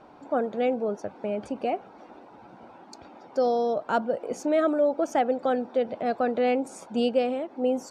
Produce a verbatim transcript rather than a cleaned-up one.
Continent बोल सकते हैं, ठीक है। तो अब इसमें हम लोगों को सेवन कॉन्टिनेंट्स दिए गए हैं, मींस